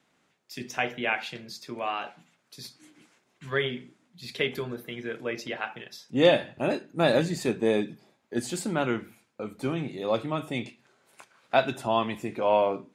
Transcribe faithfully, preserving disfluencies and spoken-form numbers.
to take the actions to uh, just re just keep doing the things that lead to your happiness. Yeah, and it, mate, as you said there, it's just a matter of, of doing it. Like you might think at the time, you think, oh,